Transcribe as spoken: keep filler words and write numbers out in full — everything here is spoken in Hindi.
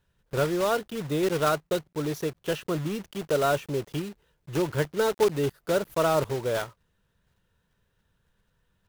रविवार की देर रात तक पुलिस एक चश्मदीद की तलाश में थी, जो घटना को देखकर फरार हो गया।